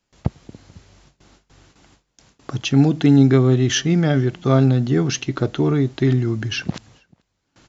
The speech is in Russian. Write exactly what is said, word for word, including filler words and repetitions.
почему ты не говоришь имя виртуальной девушки которую ты любишь